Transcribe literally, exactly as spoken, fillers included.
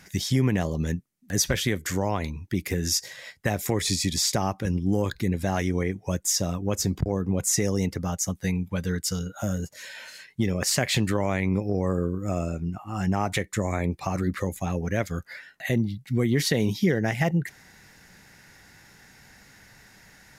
the human element, especially of drawing, because that forces you to stop and look and evaluate what's uh, what's important, what's salient about something, whether it's a, a you know, a section drawing or uh, an object drawing, pottery profile, whatever. And what you're saying here, and I hadn't